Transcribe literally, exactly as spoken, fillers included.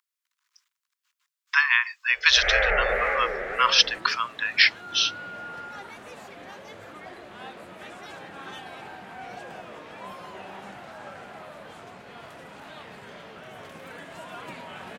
There, they visited a number of monastic foundations.